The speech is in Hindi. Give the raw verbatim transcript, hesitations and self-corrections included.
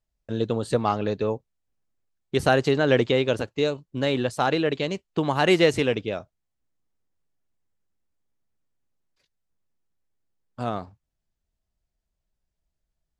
ले तुम मुझसे मांग लेते हो। ये सारी चीज ना लड़कियां ही कर सकती है, नहीं ल- सारी लड़कियां नहीं, तुम्हारी जैसी लड़कियां। हाँ।